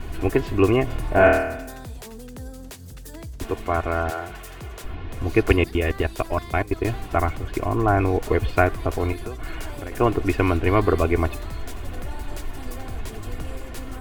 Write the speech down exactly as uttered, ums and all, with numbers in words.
mungkin sebelumnya uh, untuk para mungkin penyedia jasa online gitu ya, transaksi online, website ataupun itu, mereka untuk bisa menerima berbagai macam